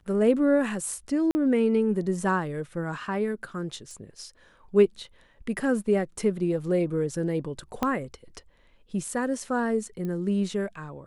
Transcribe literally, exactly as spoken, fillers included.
the laborer has still remaining the desire for a higher consciousness, which, because the activity of labor is unable to quiet it, he satisfies in a leisure hour.